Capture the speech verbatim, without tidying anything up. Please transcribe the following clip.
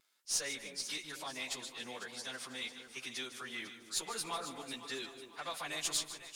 savings, get your financials in order. He's done it for me. He can do it for you. So what does Modern Woodmen do? How about financial